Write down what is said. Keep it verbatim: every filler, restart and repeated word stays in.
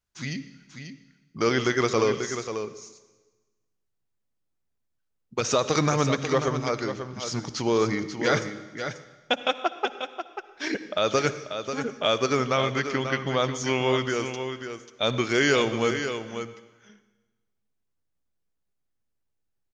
في في لا الا كده خلاص الا كده خلاص. بس اعتقد ان احمد مكي بيعرف يعمل حاجه مش لازم يكون صوره رهيب يعني يعني اعتقد اعتقد اعتقد ان احمد مكي ممكن يكون عنده صوره مودي اصلا، عنده غيه ومودي.